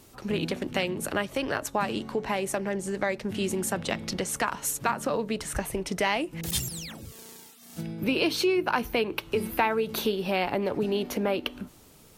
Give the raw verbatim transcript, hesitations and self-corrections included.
Completely different things, and I think that's why equal pay sometimes is a very confusing subject to discuss. That's what we'll be discussing today. The issue that I think is very key here and that we need to make